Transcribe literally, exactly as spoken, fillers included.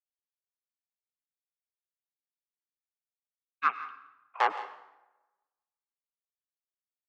嗯，好。